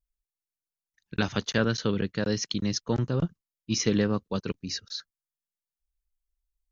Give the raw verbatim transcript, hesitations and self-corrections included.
La fachada sobre cada esquina es cóncava y se eleva cuatro pisos.